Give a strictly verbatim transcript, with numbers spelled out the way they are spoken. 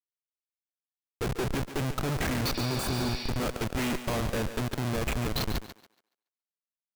But the different countries initially did not agree on an international system.